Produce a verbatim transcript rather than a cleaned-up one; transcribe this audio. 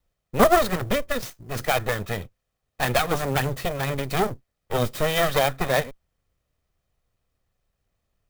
Nobody's going to beat this, this goddamn team. And that was in nineteen ninety-two. It was two years after that.